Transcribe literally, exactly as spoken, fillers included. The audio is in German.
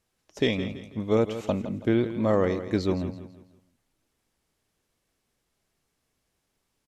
Thing wird von Bill Murray gesungen.